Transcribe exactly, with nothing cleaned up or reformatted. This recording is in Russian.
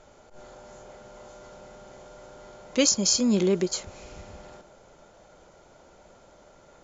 песня синий лебедь